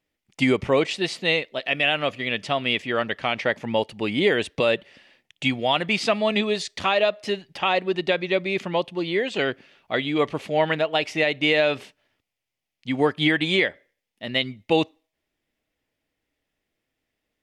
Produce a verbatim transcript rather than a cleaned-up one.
Do you approach this thing? Like, I mean, I don't know if you're going to tell me if you're under contract for multiple years, but do you want to be someone who is tied up to tied with the W W E for multiple years, or are you a performer that likes the idea of you work year to year and then both